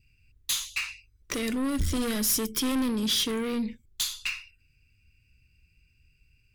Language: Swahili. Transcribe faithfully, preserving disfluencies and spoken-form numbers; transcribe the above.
Theluthi ya sitini ni ishirini.